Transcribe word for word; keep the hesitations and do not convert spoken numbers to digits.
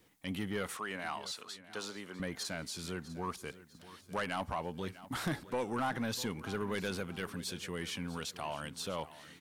and give you a free analysis. Does it even make sense? Is it worth it? Right now, probably. But we're not going to assume, because everybody does have a different situation and risk tolerance. So